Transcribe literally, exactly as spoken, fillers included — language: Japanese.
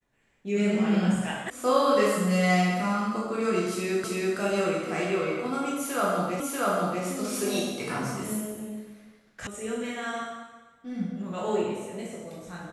夢もありますか？そうですね。韓国料理、中、中華料理、タイ料理。このみっつはもうベストはもうベストスリーって感じです。強めなのが多いですよね、そこのさん